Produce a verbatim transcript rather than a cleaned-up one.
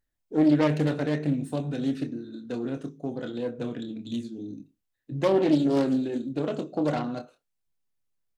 قول لي بقى كده فريقك المفضل ايه في الدوريات الكبرى اللي هي الدوري الانجليزي وال... الدوري ال- الدوريات الكبرى عامة.